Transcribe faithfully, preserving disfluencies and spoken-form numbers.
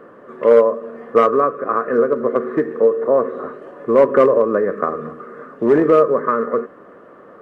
oo laablaabka ah in laga baxo sid oo toos ah loo kala oo la yaqaano waliba waxaan